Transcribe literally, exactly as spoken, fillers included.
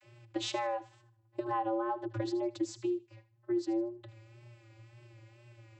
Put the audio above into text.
The sheriff, who had allowed the prisoner to speak, resumed.